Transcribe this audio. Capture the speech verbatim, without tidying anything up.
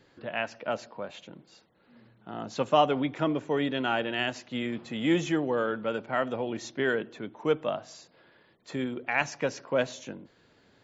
to ask us questions. Uh, so, Father, we come before you tonight and ask you to use your word by the power of the Holy Spirit to equip us, to ask us questions,